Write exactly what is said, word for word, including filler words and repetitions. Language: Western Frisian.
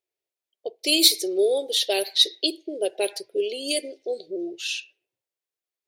Op tiisdeitemoarn besoargje se iten by partikulieren oan hûs.